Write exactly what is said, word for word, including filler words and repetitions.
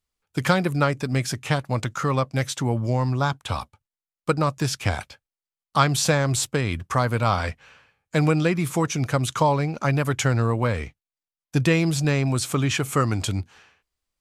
The kind of night that makes a cat want to curl up next to a warm laptop. But not this cat. I'm Sam Spade, Private Eye, and when Lady Fortune comes calling, I never turn her away. The dame's name was Felicia Furmenton,